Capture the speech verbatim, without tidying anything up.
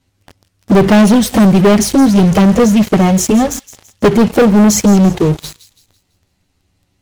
De casos tan diversos i amb tantes diferències, detecta algunes similituds.